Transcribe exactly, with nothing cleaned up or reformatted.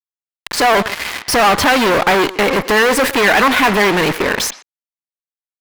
So, so I'll tell you, I, if there is a fear, I don't have very many fears.